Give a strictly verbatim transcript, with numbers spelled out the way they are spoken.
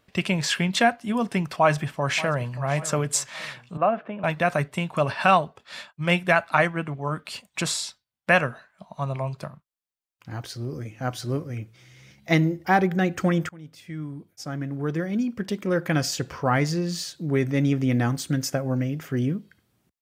taking a screenshot, you will think twice before sharing, right? So it's a lot of things like that I think will help make that hybrid work just better on the long term. Absolutely, absolutely. And at Ignite twenty twenty-two, Simon, were there any particular kind of surprises with any of the announcements that were made for you?